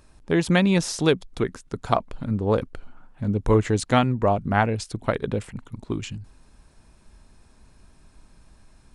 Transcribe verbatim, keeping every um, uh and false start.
There's many a slip twixt the cup and the lip, and the poacher's gun brought matters to quite a different conclusion.